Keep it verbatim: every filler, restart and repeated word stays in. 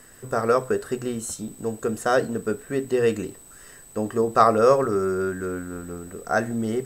Le haut-parleur peut être réglé ici, donc comme ça il ne peut plus être déréglé. Donc le haut-parleur, le, le, le, le allumé